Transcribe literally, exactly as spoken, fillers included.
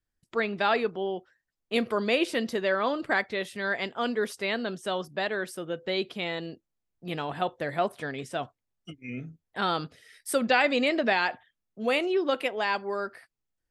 bring valuable information to their own practitioner and understand themselves better so that they can, you know, help their health journey. So, mm-hmm. um, so diving into that, when you look at lab work,